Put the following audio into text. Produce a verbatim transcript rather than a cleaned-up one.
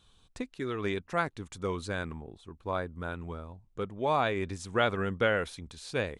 "Particularly attractive to those animals," replied Manuel, "but why, it is rather embarrassing to say."